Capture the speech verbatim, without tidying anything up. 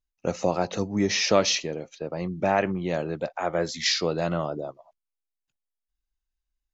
رفاقت‌ها بوی شاش گرفته و این برمیگرده به عوضی شدن آدم‌ها.